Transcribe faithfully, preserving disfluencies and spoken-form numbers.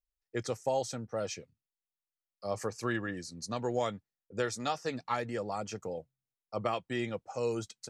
It's a false impression uh, for three reasons. Number one, there's nothing ideological about being opposed to